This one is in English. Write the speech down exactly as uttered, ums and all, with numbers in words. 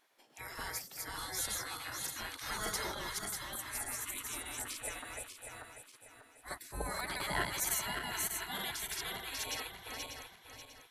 Your host is also recorded at